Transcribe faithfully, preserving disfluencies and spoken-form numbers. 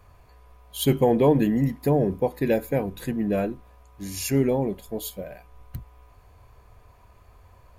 Cependant, des militants ont porté l'affaire au tribunal, gelant le transfert.